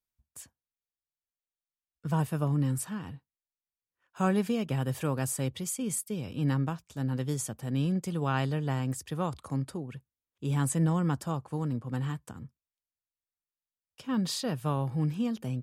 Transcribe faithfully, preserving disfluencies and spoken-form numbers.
Varför var hon ens här? Harley Vega hade frågat sig precis det innan butlern hade visat henne in till Wyler Langs privatkontor i hans enorma takvåning på Manhattan. Kanske var hon helt enkelt